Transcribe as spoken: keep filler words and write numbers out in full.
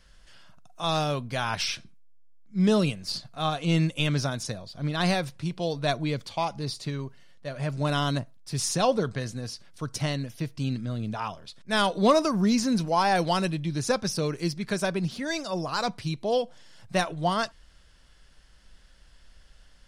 oh gosh, millions uh, in Amazon sales. I mean, I have people that we have taught this to that have went on to sell their business for ten, fifteen million dollars. Now, one of the reasons why I wanted to do this episode is because I've been hearing a lot of people that want